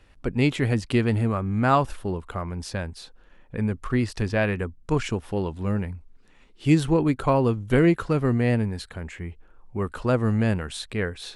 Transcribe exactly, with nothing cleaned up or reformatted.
But nature has given him a mouthful of common sense, and the priest has added a bushelful of learning. He is what we call a very clever man in this country, where clever men are scarce.